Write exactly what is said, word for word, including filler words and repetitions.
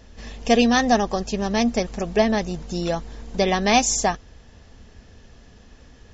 che rimandano continuamente il problema di Dio, della Messa